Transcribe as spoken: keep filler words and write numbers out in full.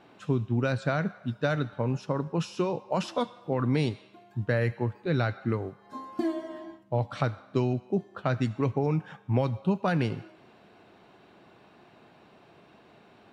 দুরাচার পিতার ধন সর্বস্ব অসৎ কর্মে ব্যয় করতে লাগল। অখাদ্য কুখ্যাতি গ্রহণ, মদ্যপানে